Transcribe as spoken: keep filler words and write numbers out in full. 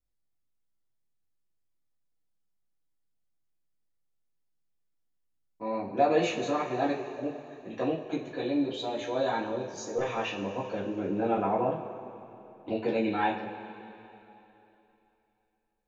اه لا ماليش بصراحه في الانمي. انت ممكن انت ممكن تكلمني بصراحه شويه عن هوايه السباحه عشان بفكر ان انا العبها. ممكن اجي معاك.